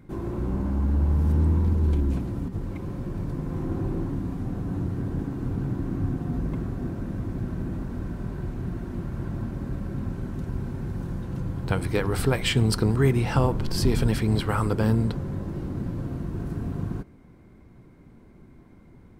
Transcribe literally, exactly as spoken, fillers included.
Don't forget, reflections can really help to see if anything's round the bend.